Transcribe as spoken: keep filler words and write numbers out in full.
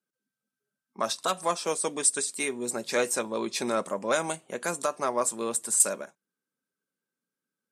Масштаб вашої особистості визначається величиною проблеми, яка здатна вас вивести з себе.